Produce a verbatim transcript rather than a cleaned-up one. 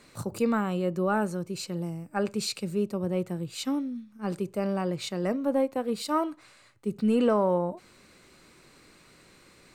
חוקים הידועה הזאת של אל תשכבי איתו בדייט הראשון, אל תיתן לה לשלם בדייט הראשון, תתני לו